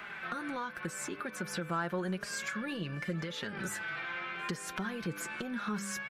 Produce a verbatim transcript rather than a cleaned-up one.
Unlock the secrets of survival in extreme conditions. Despite its inhospitable